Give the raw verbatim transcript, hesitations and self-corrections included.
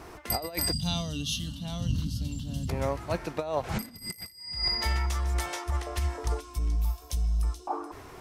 I like the power, the sheer power these things had. You know, I like the bell.